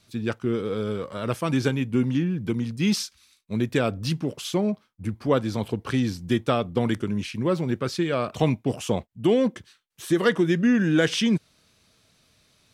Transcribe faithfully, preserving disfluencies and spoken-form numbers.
C'est-à-dire qu'à euh, la fin des années deux mille, deux mille dix, on était à dix pour cent du poids des entreprises d'État dans l'économie chinoise. On est passé à trente pour cent. Donc, c'est vrai qu'au début, la Chine